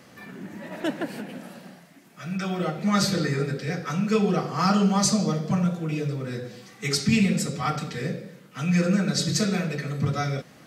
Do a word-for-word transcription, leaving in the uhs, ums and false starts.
அந்த ஒரு அட்மாஸ்பியர்ல இருந்துட்டு அங்க ஒரு ஆறு மாசம் ஒர்க் பண்ணக்கூடிய அந்த ஒரு எக்ஸ்பீரியன்ஸை பார்த்துட்டு அங்க இருந்து அந்த சுவிட்சர்லாண்டுக்கு அனுப்புறதாக